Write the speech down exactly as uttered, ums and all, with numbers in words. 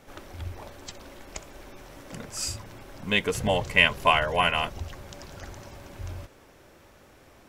Let's make a small campfire, why not?